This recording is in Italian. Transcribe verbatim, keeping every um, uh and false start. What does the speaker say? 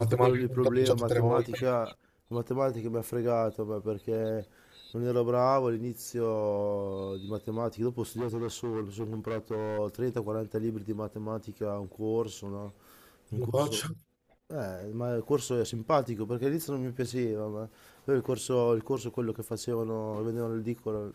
matematica, il problema matematica, matematica mi ha fregato, ma perché non ero bravo all'inizio di matematica, dopo ho studiato da solo, mi sono comprato trenta quaranta libri di matematica, un corso, no? Un una corso, boccia. eh, ma il corso è simpatico perché all'inizio non mi piaceva, ma poi il corso, il corso è quello che facevano, vendevano l'edicola,